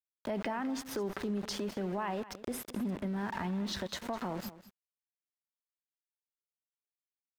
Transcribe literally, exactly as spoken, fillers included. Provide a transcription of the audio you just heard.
Der gar nicht so primitive White ist ihnen immer einen Schritt voraus.